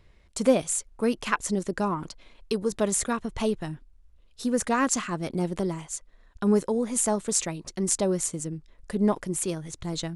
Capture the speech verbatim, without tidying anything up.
To this great captain of the guard, it was but a scrap of paper. He was glad to have it nevertheless, and with all his self-restraint and stoicism could not conceal his pleasure.